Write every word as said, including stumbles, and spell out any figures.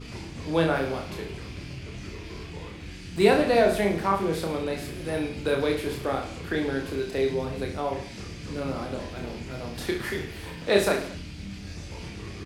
when I want to. The other day I was drinking coffee with someone, they, then the waitress brought creamer to the table, and he's like, oh, no, no, I don't, I don't, I don't do creamer. It's like,